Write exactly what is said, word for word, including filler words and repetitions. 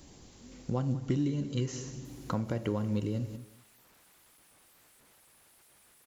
one billion is compared to one million.